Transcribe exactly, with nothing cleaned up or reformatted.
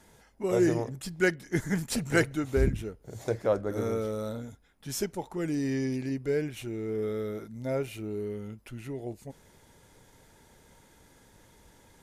Bon, allez, bon. Une petite blague, une petite blague de Belge. D'accord, une blague de euh, Belge. Tu sais pourquoi les, les Belges euh, nagent euh, toujours au fond?